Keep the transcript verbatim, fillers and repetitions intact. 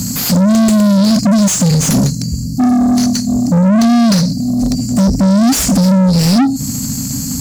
Tapos, ganyan.